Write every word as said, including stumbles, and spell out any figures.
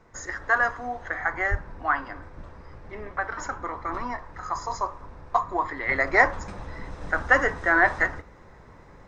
بس اختلفوا في حاجات معينة. إن المدرسة البريطانية تخصصت أقوى في العلاجات، فابتدت